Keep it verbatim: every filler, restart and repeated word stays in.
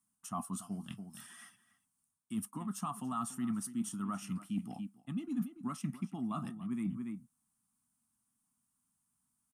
was holding. If Gorbachev allows freedom of speech to the Russian people, and maybe the Russian people love it, maybe they, maybe they